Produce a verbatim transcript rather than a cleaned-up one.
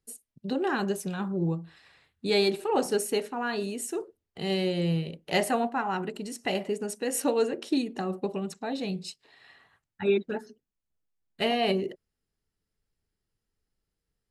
do nada, assim, na rua. E aí ele falou: se você falar isso, é, essa é uma palavra que desperta isso nas pessoas aqui e tal. Ficou falando isso com a gente. Aí ele falou assim, é,